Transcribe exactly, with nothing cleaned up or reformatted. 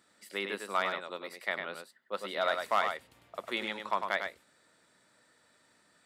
Its latest line of Lumix cameras was the L X five, a premium compact